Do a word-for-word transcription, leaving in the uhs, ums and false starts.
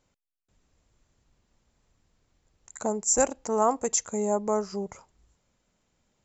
концерт лампочка и абажур